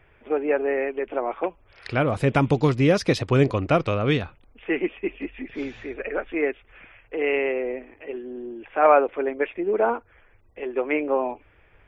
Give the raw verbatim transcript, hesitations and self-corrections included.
cuatro días de, de trabajo. Claro, hace tan pocos días que se pueden contar todavía. Sí, sí, sí, sí, sí, sí, así es. Eh, el sábado fue la investidura, el domingo